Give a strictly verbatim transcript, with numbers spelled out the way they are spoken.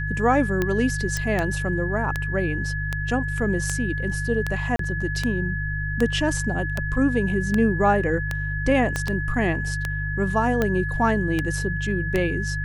The driver released his hands from the wrapped reins, jumped from his seat and stood at the heads of the team. The chestnut, approving his new rider, danced and pranced, reviling equinely the subdued bays.